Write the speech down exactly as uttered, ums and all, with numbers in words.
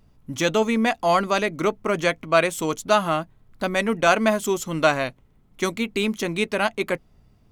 ਜਦੋਂ ਵੀ ਮੈਂ ਆਉਣ ਵਾਲੇ ਗਰੁੱਪ ਪ੍ਰੋਜੈਕਟ ਬਾਰੇ ਸੋਚਦਾ ਹਾਂ ਤਾਂ ਮੈਨੂੰ ਡਰ ਮਹਿਸੂਸ ਹੁੰਦਾ ਹੈ ਕਿਉਂਕਿ ਟੀਮ ਚੰਗੀ ਤਰ੍ਹਾਂ ਇਕੱਠੀ